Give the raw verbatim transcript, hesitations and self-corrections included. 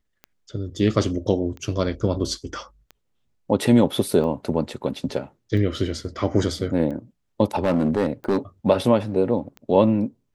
저는 뒤에까지 못 가고 중간에 그만뒀습니다. 어, 재미없었어요. 두 번째 건 진짜. 재미없으셨어요? 다 보셨어요? 네. 어, 다 봤는데, 그, 말씀하신 대로, 원,